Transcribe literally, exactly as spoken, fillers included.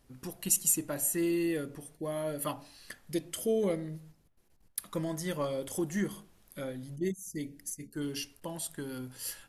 pour qu'est-ce qui s'est passé, euh, pourquoi, enfin, d'être trop, euh, comment dire, euh, trop dur. Euh, l'idée, c'est, c'est que je pense que